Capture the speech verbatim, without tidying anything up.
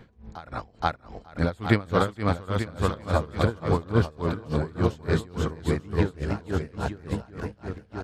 Arrao, Arrao. En las últimas horas, últimas horas, últimas horas, tres pueblos, pueblos, ellos, ellos, ellos, ellos,